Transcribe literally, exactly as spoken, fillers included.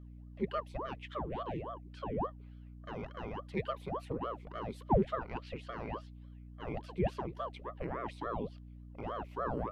pick up some extra weight to uh, take up some sort of uh, spiritual exercise uh, to do something to prepare ourselves uh, for